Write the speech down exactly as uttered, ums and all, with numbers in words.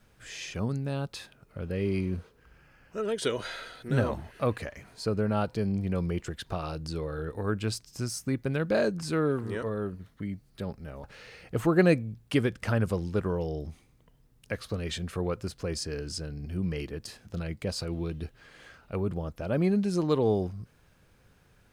shown that? Are they? I don't think so. No. no. Okay. So they're not in, you know, Matrix pods or or just to sleep in their beds or yep. or we don't know. If we're going to give it kind of a literal explanation for what this place is and who made it, then I guess I would I would want that. I mean, it is a little